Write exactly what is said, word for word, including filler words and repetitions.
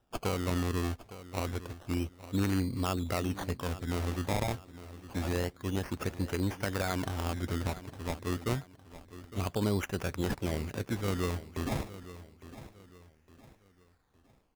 kilometer taký mini malý balíček od môjho vybora, že kľudne si čeknite Instagram a budem rád, že to zapojte. No a poďme už teda k dnešnej epizóde.